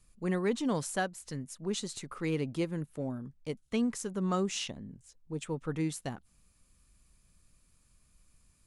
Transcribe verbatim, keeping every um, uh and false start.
When original substance wishes to create a given form, it thinks of the motions which will produce that